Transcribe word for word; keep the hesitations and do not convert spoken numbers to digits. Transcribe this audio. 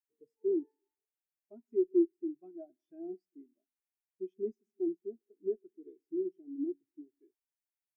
tas kungs, pacietīgs un bagāts žēlstībā, kurš nesaskans nepaturēs mūžām un nekusnosies,